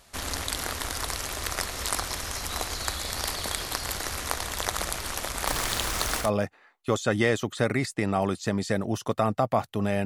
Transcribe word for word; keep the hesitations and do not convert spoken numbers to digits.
jossa Jeesuksen ristiinnaulitsemisen uskotaan tapahtuneen,